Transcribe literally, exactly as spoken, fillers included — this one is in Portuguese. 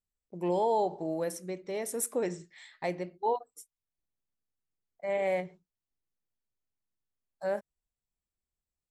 O Globo, o S B T, essas coisas. Aí depois, é,